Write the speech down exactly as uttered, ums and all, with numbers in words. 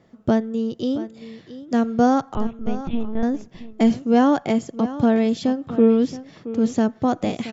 accompanying number of maintenance as well as operation crews to support that